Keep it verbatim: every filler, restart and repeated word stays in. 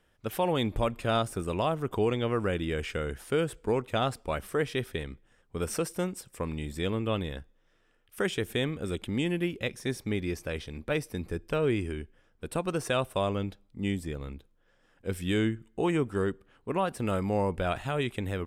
The following podcast is a live recording of a radio show first broadcast by Fresh F M with assistance from New Zealand On Air. Fresh F M is a community access media station based in Te Tauihu, the top of the South Island, New Zealand. If you or your group would like to know more about how you can have a